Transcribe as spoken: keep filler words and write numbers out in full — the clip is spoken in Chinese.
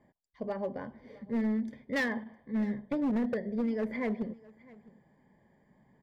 好吧，好吧，嗯，那嗯，哎，你们本地那个菜品